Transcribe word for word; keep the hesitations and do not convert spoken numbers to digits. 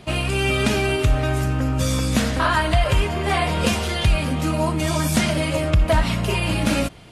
على ايدنا